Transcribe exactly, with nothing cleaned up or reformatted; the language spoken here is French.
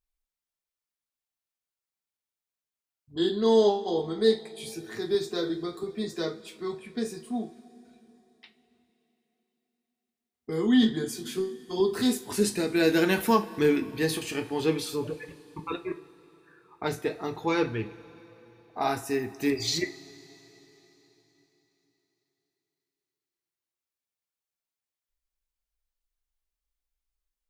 Mais non, mais mec, tu sais très bien, j'étais avec ma copine, j'étais un petit peu occupé, c'est tout. Bah oui, bien sûr, je suis rentré, c'est pour ça que je t'ai appelé la dernière fois. Mais bien sûr, tu réponds jamais sur ton téléphone. Ah, c'était incroyable, mec. Ah, c'était... gé-